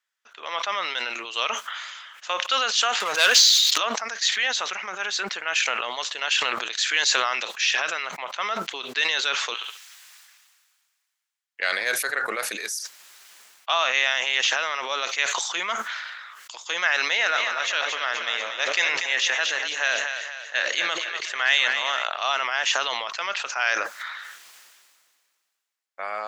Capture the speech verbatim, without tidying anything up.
تبقى معتمد من الوزاره، فبتقدر تشتغل في مدارس. لو انت عندك اكسبيرينس هتروح مدارس انترناشونال او مالتي ناشونال بالاكسبيرينس اللي عندك والشهاده انك معتمد والدنيا زي الفل. يعني هي الفكره كلها في الاسم. اه هي يعني هي شهاده، انا بقول لك هي كقيمه كقيمه علميه لا مالهاش قيمه علميه، ولكن هي شهاده ليها قيمه اجتماعيه ان هو اه انا معايا شهاده ومعتمد فتعالى. آه